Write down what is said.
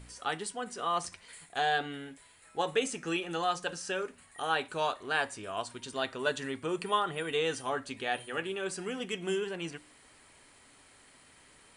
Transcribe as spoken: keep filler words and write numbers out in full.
I just want to ask, um, well, basically, in the last episode, I caught Latios, which is like a legendary Pokemon. Here it is, hard to get. He already knows some really good moves, and he's...